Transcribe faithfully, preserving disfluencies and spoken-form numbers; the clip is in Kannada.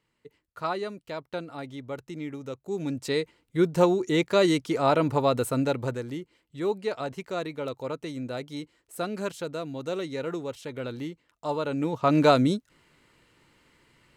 ಖಾಯಂ ಕ್ಯಾಪ್ಟನ್ ಆಗಿ ಬಡ್ತಿ ನೀಡುವುದಕ್ಕೂ ಮುಂಚೆ, ಯುದ್ಧವು ಏಕಾಏಕಿ ಆರಂಭವಾದ ಸಂದರ್ಭದಲ್ಲಿ ಯೋಗ್ಯ ಅಧಿಕಾರಿಗಳ ಕೊರತೆಯಿಂದಾಗಿ ಸಂಘರ್ಷದ ಮೊದಲ ಎರಡು ವರ್ಷಗಳಲ್ಲಿ ಅವರನ್ನು ಹಂಗಾಮಿ